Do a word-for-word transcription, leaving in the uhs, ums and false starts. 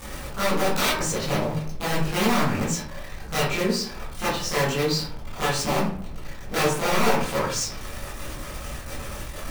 On the opposite hill are three lines, Rutgers, French soldiers, Arsenal, was the Allied force.